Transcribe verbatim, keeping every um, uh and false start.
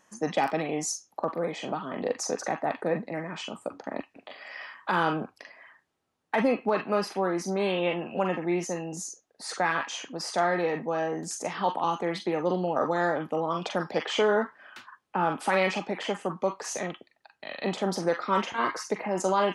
the Japanese corporation behind it, so it's got that good international footprint. Um, I think what most worries me, and one of the reasons Scratch was started, was to help authors be a little more aware of the long-term picture, um, financial picture for books and in terms of their contracts, because a lot of